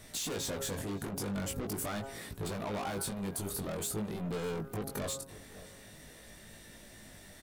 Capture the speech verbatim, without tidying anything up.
ja, zou ik zeggen, je kunt uh, naar Spotify. Daar zijn alle uitzendingen terug te luisteren in de podcast